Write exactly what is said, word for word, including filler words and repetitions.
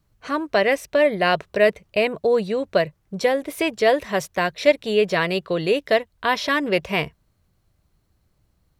हम परस्पर लाभप्रद एमओयू पर जल्द से जल्द हस्ताक्षर किए जाने को लेकर आशान्वित हैं।